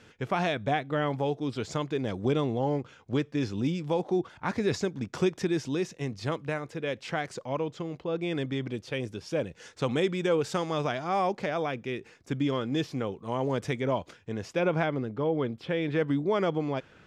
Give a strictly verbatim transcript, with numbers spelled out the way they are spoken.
If I had background vocals or something that went along with this lead vocal, I could just simply click to this list and jump down to that Tracks Auto-Tune plugin and be able to change the setting. So maybe there was something I was like, oh, okay, I like it to be on this note, or I want to take it off. And instead of having to go and change every one of them, like,